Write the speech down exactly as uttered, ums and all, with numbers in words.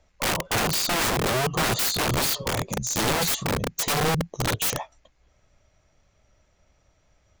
Also, the logo of service wagons used to maintain the track.